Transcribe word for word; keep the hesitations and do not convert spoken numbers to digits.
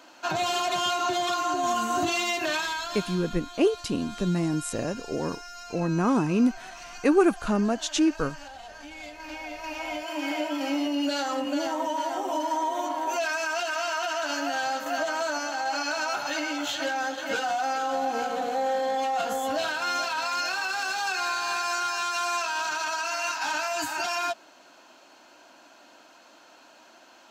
If you had been eighteen, the man said, or, or nine, it would have come much cheaper.